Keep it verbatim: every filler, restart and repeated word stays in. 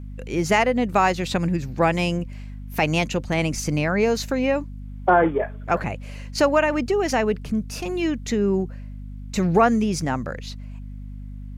Is that an advisor, someone who's running financial planning scenarios for you? Uh, yes. Okay. So what I would do is I would continue to to run these numbers.